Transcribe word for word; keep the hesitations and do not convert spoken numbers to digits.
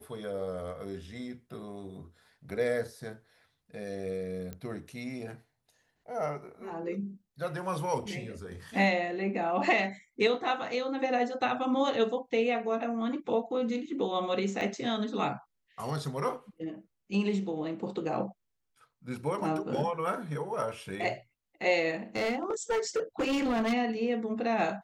foi a- ao Egito, Grécia, eh, Turquia. Ah, Ah, le- já dei umas voltinhas legal. aí. É, legal. É, eu tava, eu, na verdade, eu tava, mo- eu voltei agora há um ano e pouco de Lisboa, morei sete anos lá, Aonde você morou? é, em Lisboa, em Portugal. Lisboa é muito bom, Tava. não é? Eu achei. É, é, é uma cidade tranquila, né? Ali é bom para